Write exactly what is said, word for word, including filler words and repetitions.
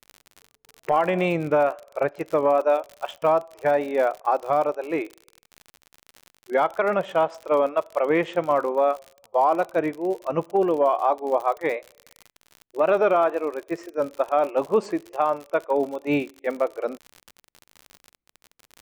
ಪಾಣಿನಿಯಿಂದ ರಚಿತವಾದ ಅಷ್ಟಾಧ್ಯಾಯಿಯ ಆಧಾರದಲ್ಲಿ ವ್ಯಾಕರಣಶಾಸ್ತ್ರವನ್ನು ಪ್ರವೇಶ ಮಾಡುವ ಬಾಲಕರಿಗೂ ಅನುಕೂಲವ ಆಗುವ ಹಾಗೆ ವರದರಾಜರು ರಚಿಸಿದಂತಹ ಲಘು ಸಿದ್ಧಾಂತ ಕೌಮುದಿ ಎಂಬ ಗ್ರಂಥ